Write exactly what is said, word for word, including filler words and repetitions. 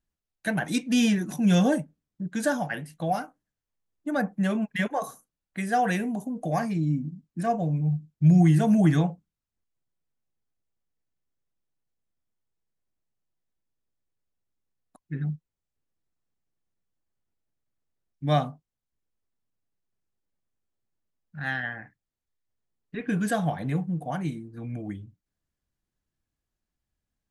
Căn bản ít đi không nhớ ấy, cứ ra hỏi thì có. Nhưng mà nếu nếu mà cái rau đấy mà không có thì rau bằng mùi, rau mùi được không? Được không? Vâng. À, thế cứ cứ ra hỏi, nếu không có thì dùng mùi.